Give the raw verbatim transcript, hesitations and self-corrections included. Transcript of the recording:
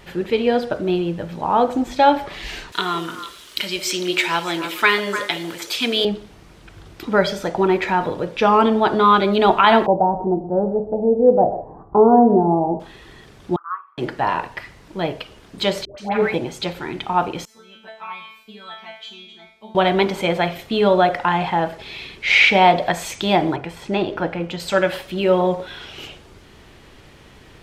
food videos, but maybe the vlogs and stuff. Um, because you've seen me traveling with friends and with Timmy versus like when I traveled with John and whatnot. And you know, I don't go back and observe this behavior, but I know when I think back, like just everything is different, obviously, but I feel like I've changed. And what I meant to say is I feel like I have shed a skin like a snake. Like I just sort of feel